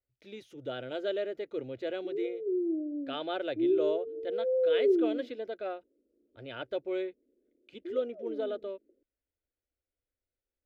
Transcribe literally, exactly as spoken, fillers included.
कितली सुदारणा जाल्या रे त्या कर्मचाऱ्यामदीं. कामार लागिल्लो तेन्ना कांयच कळनाशिल्लें ताका, आनी आतां पळय, कितलो निपूण जाला तो.